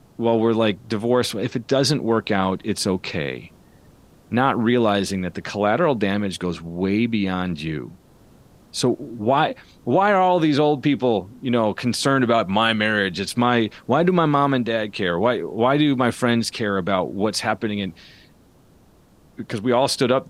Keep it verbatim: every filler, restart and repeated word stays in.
well, we're like divorce. If it doesn't work out, it's okay. Not realizing that the collateral damage goes way beyond you. So why why are all these old people, you know, concerned about my marriage? It's my why do my mom and dad care? Why why do my friends care about what's happening? And because we all stood up